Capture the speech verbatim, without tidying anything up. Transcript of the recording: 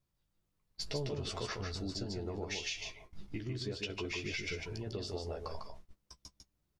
Stąd rozkoszne złudzenie nowości, iluzja czegoś jeszcze niedoznanego.